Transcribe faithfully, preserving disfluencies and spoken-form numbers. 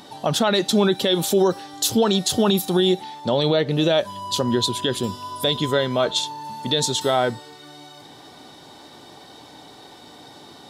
I'm trying to hit two hundred K before twenty twenty-three. The only way I can do that is from your subscription. Thank you very much. If you didn't subscribe,